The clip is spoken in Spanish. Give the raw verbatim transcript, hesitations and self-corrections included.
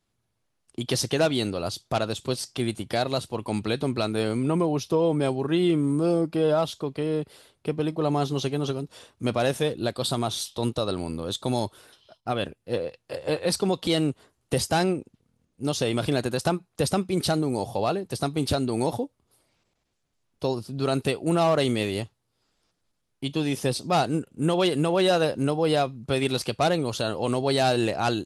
y que se queda viéndolas para después criticarlas por completo, en plan de no me gustó, me aburrí, mm, qué asco, qué, qué película más, no sé qué, no sé cuánto, me parece la cosa más tonta del mundo. Es como, a ver, eh, eh, es como quien te están, no sé, imagínate, te están, te están pinchando un ojo, ¿vale? Te están pinchando un ojo todo- durante una hora y media. Y tú dices, va, n- no voy, no voy a, no voy a pedirles que paren, o sea, o no voy a, ale- a